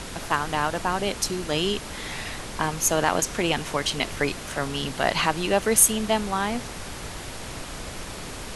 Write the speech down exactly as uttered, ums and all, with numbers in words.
found out about it too late. Um, so that was pretty unfortunate for, for me, but have you ever seen them live?